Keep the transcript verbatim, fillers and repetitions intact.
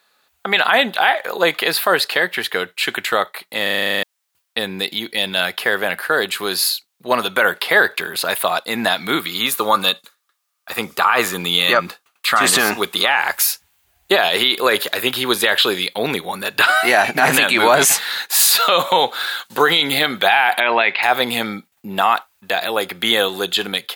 I mean, I, I like as far as characters go, Chukatruck in in the in uh, Caravan of Courage was one of the better characters, I thought, in that movie. He's the one that I think dies in the end, yep. trying to, with the axe. Yeah, he like I think he was actually the only one that died. Yeah, I think he movie. was. So bringing him back, or like having him not die, like be a legitimate